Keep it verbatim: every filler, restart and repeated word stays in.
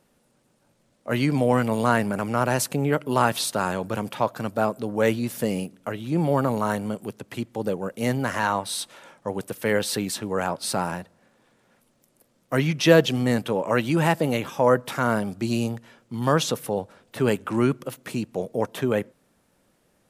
Are you more in alignment? I'm not asking your lifestyle, but I'm talking about the way you think. Are you more in alignment with the people that were in the house or with the Pharisees who were outside? Are you judgmental? Are you having a hard time being merciful to a group of people or to a